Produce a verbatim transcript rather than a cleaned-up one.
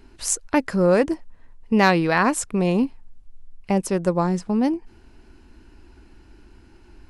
"I could, now you ask me," answered the wise woman.